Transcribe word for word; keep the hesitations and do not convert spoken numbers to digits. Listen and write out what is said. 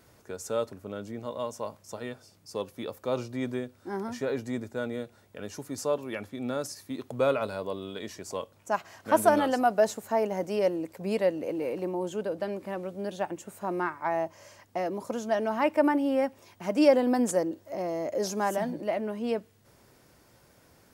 الكاسات والفناجين اه صح صحيح صار في افكار جديده أه. اشياء جديده ثانيه يعني شوفي صار يعني في الناس في اقبال على هذا الشيء صار صح خاصه انا لما بشوف هاي الهديه الكبيره اللي موجوده قدامنا كنا بدنا نرجع نشوفها مع مخرجنا انه هاي كمان هي هديه للمنزل اجمالا لانه هي